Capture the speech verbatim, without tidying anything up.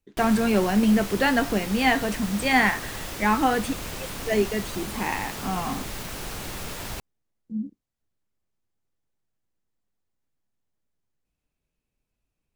当中有文明的不断的毁灭和重建，然后挺有意思的一个题材，嗯。嗯